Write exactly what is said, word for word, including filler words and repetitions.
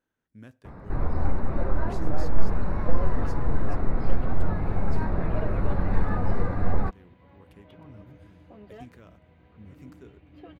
method versus the six they were capable of. I think uh, I think the